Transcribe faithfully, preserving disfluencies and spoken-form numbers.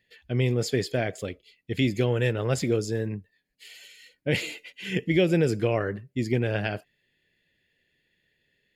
I mean, let's face facts. Like if he's going in, unless he goes in, if he goes in as a guard, he's going to have